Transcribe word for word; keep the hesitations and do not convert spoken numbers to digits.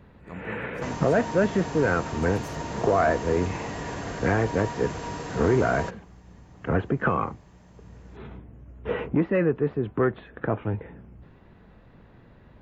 Well, let's, let's just sit down for a minute, quietly. That, that's it. Relax. Let's be calm. You say that this is Bert's cufflink?